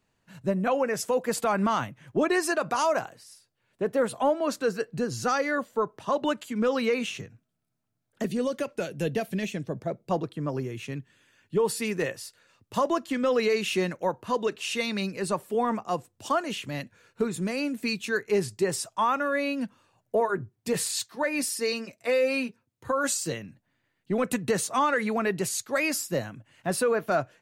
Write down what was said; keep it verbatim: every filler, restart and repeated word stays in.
then no one is focused on mine. What is it about us that there's almost a desire for public humiliation? If you look up the, the definition for pu- public humiliation, you'll see this. Public humiliation or public shaming is a form of punishment whose main feature is dishonoring or disgracing a person. You want to dishonor, you want to disgrace them. And so if a